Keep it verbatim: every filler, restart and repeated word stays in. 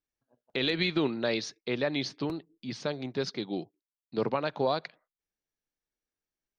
Elebidun nahiz eleaniztun izan gintezke gu, norbanakoak?